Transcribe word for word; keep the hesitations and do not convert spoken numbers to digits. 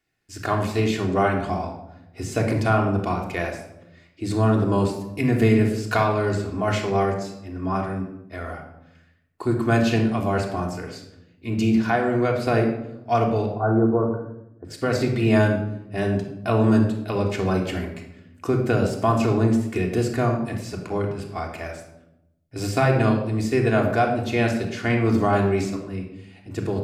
It's a conversation with Ryan Hall, his second time on the podcast. He's one of the most innovative scholars of martial arts in the modern era. Quick mention of our sponsors: Indeed hiring website, Audible audiobook, ExpressVPN, and Element electrolyte drink. Click the sponsor links to get a discount and to support this podcast. As a side note, let me say that I've gotten the chance to train with Ryan recently and to both